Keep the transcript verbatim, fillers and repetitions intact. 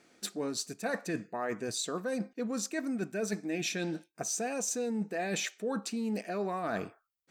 was detected by this survey, it was given the designation Assassin fourteen L I.